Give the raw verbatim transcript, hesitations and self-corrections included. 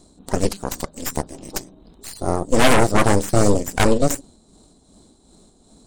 political instability. So in other words, what I'm saying is, I'm just